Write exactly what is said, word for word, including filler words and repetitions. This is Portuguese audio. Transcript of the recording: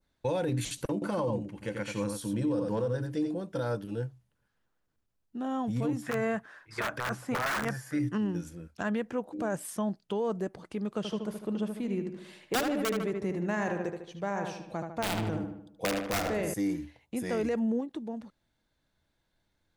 Agora eles estão calmos, porque a cachorra sumiu, a dona deve ter encontrado, né? Não, E eu pois tenho, é. Só eu tenho assim, a minha, quase hum, certeza. a minha preocupação toda é porque meu cachorro tá ficando já ferido. Eu levei no veterinário daqui de baixo, quatro patas, Hum, quatro que patas, tem. sei, Então, ele é sei. muito bom